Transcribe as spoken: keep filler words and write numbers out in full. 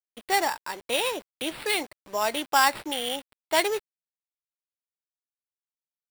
ఇతర అంటే different body పార్ట్స్ని తడిమి